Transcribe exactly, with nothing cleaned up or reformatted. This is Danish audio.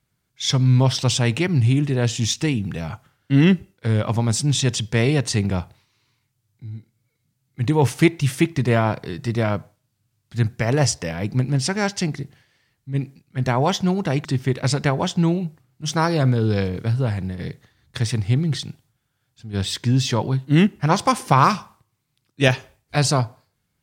som mosler sig igennem hele det der system der. Mm. Øh, og hvor man sådan ser tilbage og tænker, men det var jo fedt, de fik det der, det der den ballast der, ikke? Men, men så kan jeg også tænke, men, men der er jo også nogen, der ikke det er fedt. Altså, der er jo også nogen, nu snakker jeg med, hvad hedder han, Christian Hemmingsen, som er skide sjov, ikke? Mm. Han er også bare far. Ja. Altså,